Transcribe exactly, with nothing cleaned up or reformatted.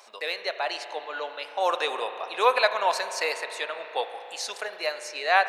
Se vende a París como lo mejor de Europa. Y luego que la conocen, se decepcionan un poco y sufren de ansiedad